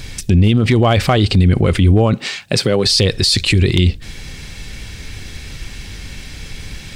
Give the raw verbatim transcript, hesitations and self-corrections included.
the name of your Wi-Fi. You can name it whatever you want, as well as set the security